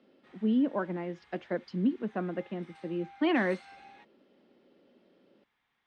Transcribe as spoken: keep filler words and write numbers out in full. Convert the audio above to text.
we organized a trip to meet with some of the Kansas City's planners